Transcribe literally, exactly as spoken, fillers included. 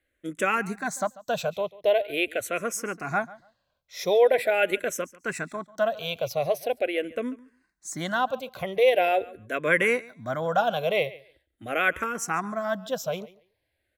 पञ्चाधिकसप्तशतोत्तर एकसहस्रतः षोडशाधिकसप्तशतोत्तर एकसहस्रपर्यन्तं Senapati खण्डेराव् Dabhade बरोडानगरे मराठासाम्राज्यसैन्